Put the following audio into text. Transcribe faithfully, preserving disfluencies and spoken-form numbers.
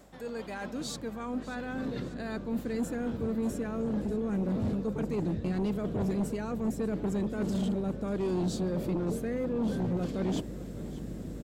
Delegados que vão para a Conferência Provincial de Luanda, do partido. E a nível presidencial vão ser apresentados os relatórios financeiros, os relatórios